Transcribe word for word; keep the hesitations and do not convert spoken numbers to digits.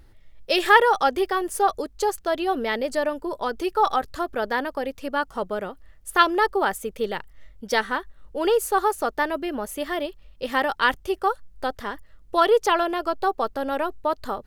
ଏହାର ଅଧିକାଂଶ ଉଚ୍ଚସ୍ତରୀୟ ମ୍ୟାନେଜରଙ୍କୁ ଅଧିକ ଅର୍ଥ ପ୍ରଦାନ କରିଥିବା ଖବର ସାମ୍ନାକୁ ଆସିଥିଲା, ଯାହା ଉଣେଇଶଶହ ସତାନବେ ମସିହାରେ ଏହାର ଆର୍ଥିକ ତଥା ପରିଚାଳନାଗତ ପତନର ପଥ